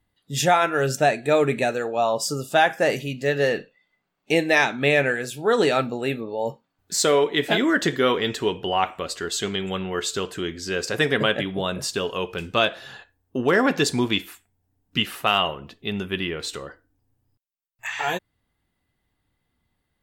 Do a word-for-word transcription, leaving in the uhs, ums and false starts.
genres that go together well. So the fact that he did it in that manner is really unbelievable. So if you were to go into a Blockbuster, assuming one were still to exist, I think there might be one still open, but where would this movie f- be found in the video store? I